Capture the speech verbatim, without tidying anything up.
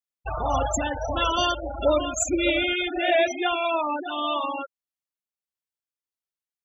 تا چشمم خورشید جانان